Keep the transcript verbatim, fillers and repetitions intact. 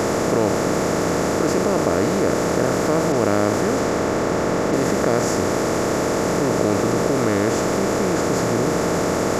Pronto. Por exemplo, a Bahia era favorável que ele ficasse por conta do comércio que eles conseguiram